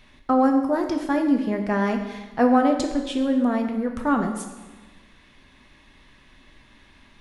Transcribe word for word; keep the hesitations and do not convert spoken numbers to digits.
Oh, I'm glad to find you here, Guy. I wanted to put you in mind of your promise.